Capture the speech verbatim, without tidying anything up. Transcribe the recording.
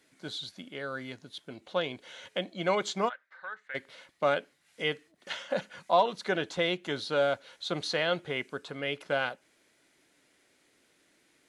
this is the area that's been planed. And, you know, it's not perfect, but it all it's going to take is uh, some sandpaper to make that